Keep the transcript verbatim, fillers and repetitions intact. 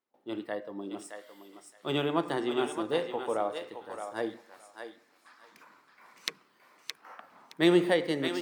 寄りたいと思います。お祈りを持って始めますので、心を合わせてください。恵み深い天の